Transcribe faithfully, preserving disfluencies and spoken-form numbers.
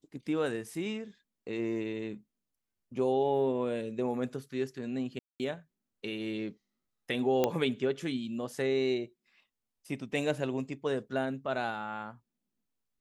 ¿Qué te iba a decir? Eh, yo eh, de momento estoy estudiando ingeniería. Eh, tengo veintiocho y no sé si tú tengas algún tipo de plan para